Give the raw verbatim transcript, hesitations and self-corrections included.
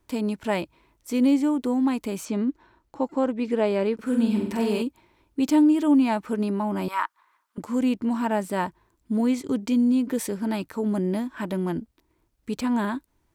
मायथाइनिफ्राय जिनैजौ the' मायथाइसिम ख'खर बिग्रायारिफोरनि हेंथायै बिथांनि रौनियाफोरनि मावनाया घुरिद महाराजा मुइज उद दीननि गोसो होनायखौ मोननो हादोंमोन। बिथाङा